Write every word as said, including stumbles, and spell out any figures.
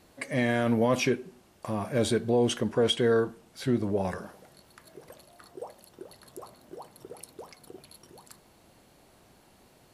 and watch it uh, as it blows compressed air through the water.